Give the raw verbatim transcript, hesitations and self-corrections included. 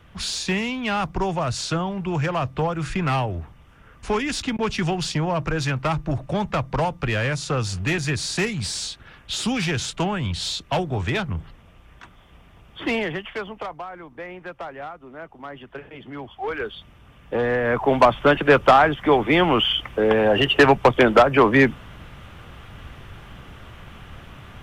sem a aprovação do relatório final. Foi isso que motivou o senhor a apresentar por conta própria essas dezesseis sugestões ao governo? Sim, a gente fez um trabalho bem detalhado, né, com mais de três mil folhas, é, com bastante detalhes, que ouvimos, é, a gente teve a oportunidade de ouvir